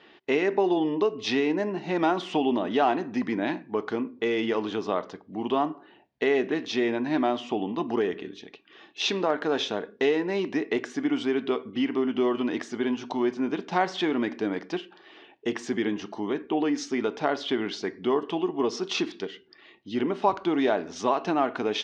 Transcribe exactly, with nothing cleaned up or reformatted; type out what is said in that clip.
E balonunda C'nin hemen soluna yani dibine, bakın E'yi alacağız artık buradan. E de C'nin hemen solunda buraya gelecek. Şimdi arkadaşlar E neydi? Eksi bir üzeri bir bölü dördün eksi birinci kuvveti nedir? Ters çevirmek demektir. Eksi birinci kuvvet. Dolayısıyla ters çevirirsek dört olur. Burası çifttir. yirmi faktöriyel zaten arkadaşlar